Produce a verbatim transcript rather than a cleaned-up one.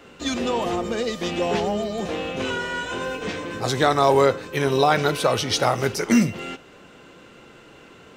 Als ik jou nou uh, in een line-up zou zien staan met...